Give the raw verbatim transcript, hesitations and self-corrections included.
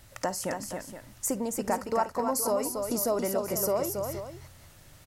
Significa actuar como soy y sobre lo que soy